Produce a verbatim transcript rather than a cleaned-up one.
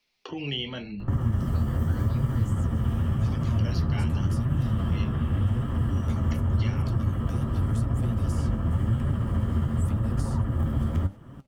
พรุ่งนี้มันราชการนะ